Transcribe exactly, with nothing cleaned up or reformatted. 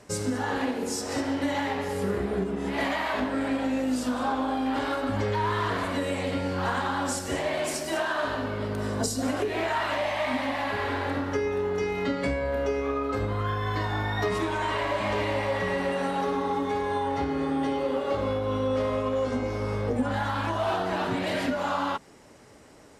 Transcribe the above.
Lights connect through every zone of the I think I'm space done. So here I am. Here I am. When I woke up in